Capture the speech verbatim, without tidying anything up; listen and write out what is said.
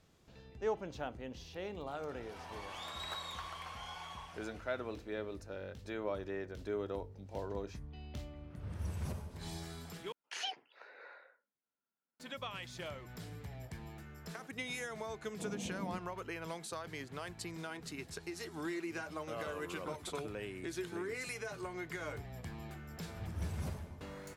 The Open champion Shane Lowry is here. It was incredible to be able to do what I did and do it up in Portrush. To Dubai show. Happy New Year and welcome to the show. I'm Robert Lee and alongside me is nineteen ninety. It's, is it really that long ago, oh, Richard Boxall? Please, is it please. really that long ago?